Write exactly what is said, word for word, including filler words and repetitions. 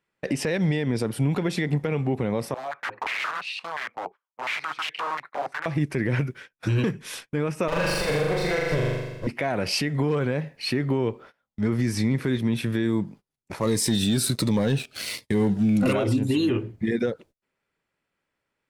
Isso aí é meme, sabe? Isso nunca vai chegar aqui em Pernambuco, o negócio tá lá. Pô. A rir, tá ligado? Uhum. O negócio tá lá. E cara, chegou, né? Chegou. Meu vizinho, infelizmente, veio falecer disso e tudo mais. Eu. Era um vizinho?